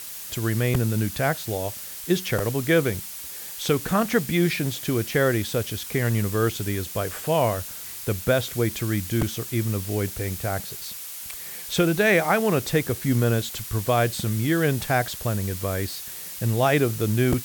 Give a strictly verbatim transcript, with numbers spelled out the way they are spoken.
to remain in the new tax law is charitable giving. So contributions to a charity such as Cairn University is by far the best way to reduce or even avoid paying taxes. So today I want to take a few minutes to provide some year-end tax planning advice in light of the new